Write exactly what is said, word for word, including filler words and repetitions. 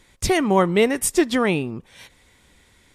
ten more minutes to dream.